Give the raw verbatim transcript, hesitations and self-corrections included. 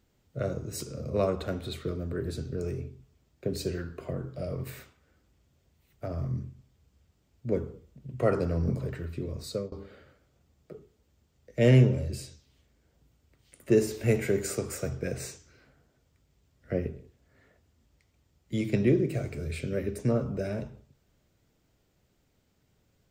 Uh, this, a lot of times this real number isn't really considered part of um, what part of the nomenclature, if you will. So anyways, this matrix looks like this, right? You can do the calculation, right? It's not that